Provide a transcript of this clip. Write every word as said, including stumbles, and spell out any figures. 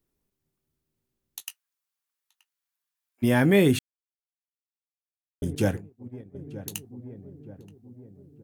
Niamey, Nijar.